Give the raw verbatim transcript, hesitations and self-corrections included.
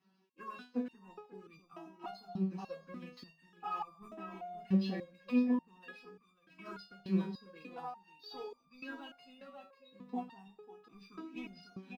irrespective of bullying, um, person with disability, uh, women with H I V, irrespective of who they are. So the other key, important, important issue is